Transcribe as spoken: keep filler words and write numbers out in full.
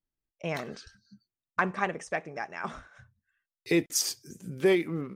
And I'm kind of expecting that now. It's they